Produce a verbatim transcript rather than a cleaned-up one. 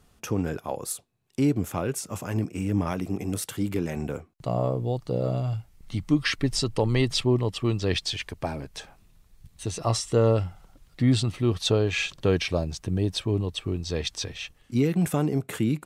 Tunnel aus. Ebenfalls auf einem ehemaligen Industriegelände. Da wurde die Bugspitze der M E zweihundertzweiundsechzig gebaut. Das erste Düsenflugzeug Deutschlands, der M E zweihundertzweiundsechzig. Irgendwann im Krieg